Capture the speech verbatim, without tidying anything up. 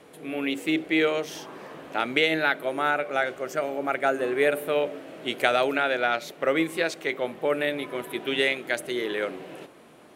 municipios, también la comar, la, el Consejo Comarcal del Bierzo y cada una de las provincias que componen y constituyen Castilla y León.